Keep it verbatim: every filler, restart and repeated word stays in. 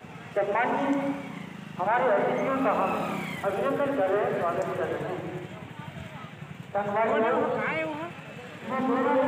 सम्मानित हमारे अतिथियों का हम अभिनंदन कर रहे हैं, स्वागत कर रहे हैं।